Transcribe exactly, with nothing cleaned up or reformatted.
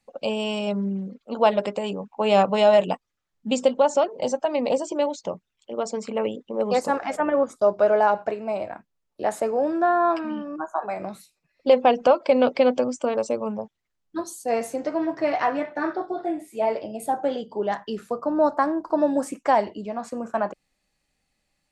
Em, igual lo que te digo, voy a, voy a verla. ¿Viste el Guasón? Esa también, esa sí me gustó. El Guasón sí la vi y me Esa, gustó. esa me gustó, pero la primera. La segunda, Ok. mm, más o menos. Le faltó que no, que no te gustó de la segunda. No sé, siento como que había tanto potencial en esa película y fue como tan como musical y yo no soy muy fanática.